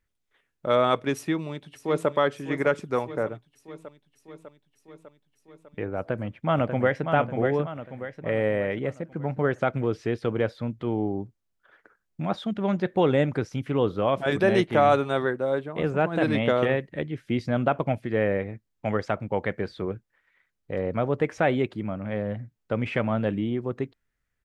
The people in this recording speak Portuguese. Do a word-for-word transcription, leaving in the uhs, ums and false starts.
Ah, aprecio muito, tipo, essa parte de gratidão, cara. Exatamente. Mano, a conversa tá boa. É, e é sempre bom conversar com você sobre assunto, um assunto, vamos dizer, polêmico, assim, filosófico, Mais né? Que delicado, na verdade, é um assunto mais exatamente delicado. é, é difícil, né? Não dá pra confi- é, conversar com qualquer pessoa. É, mas eu vou ter que sair aqui, mano. Estão me chamando ali, eu vou ter que